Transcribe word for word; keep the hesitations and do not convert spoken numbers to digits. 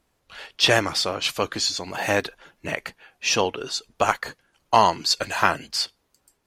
Chair massage focuses on the head, neck, shoulders, back, arms and hands.